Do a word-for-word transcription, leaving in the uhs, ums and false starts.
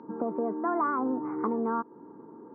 They feel so light, and I know